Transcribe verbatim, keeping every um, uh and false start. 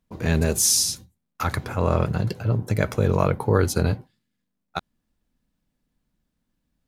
and it's a cappella, and I, I don't think I played a lot of chords in it.